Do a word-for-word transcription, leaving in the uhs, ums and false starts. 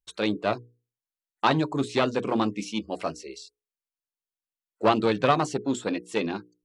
treinta, año crucial del romanticismo francés. Cuando el drama se puso en escena,